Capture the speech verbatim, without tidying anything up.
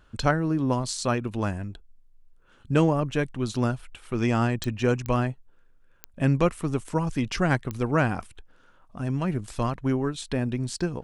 entirely lost sight of land. No object was left for the eye to judge by, and but for the frothy track of the raft, I might have thought we were standing still.